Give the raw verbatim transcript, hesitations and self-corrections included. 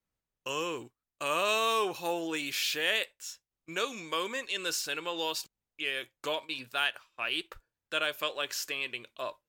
Oh. Oh, holy shit. No moment in the cinema lost yeah, got me that hype that I felt like standing up.